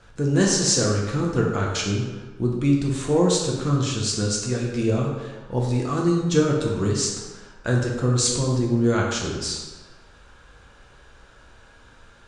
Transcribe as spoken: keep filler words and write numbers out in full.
The necessary counteraction would be to force to consciousness the idea of the uninjured wrist and the corresponding reactions.